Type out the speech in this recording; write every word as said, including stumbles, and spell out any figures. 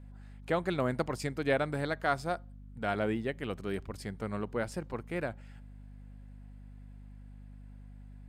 Que aunque el noventa por ciento ya eran desde la casa, da ladilla que el otro diez por ciento no lo puede hacer. ¿Por qué era?